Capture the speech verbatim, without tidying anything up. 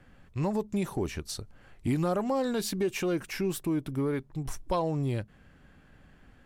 Но вот не хочется. И нормально себя человек чувствует, говорит, вполне.